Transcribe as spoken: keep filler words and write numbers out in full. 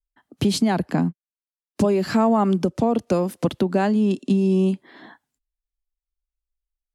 pieśniarka. Pojechałam do Porto w Portugalii i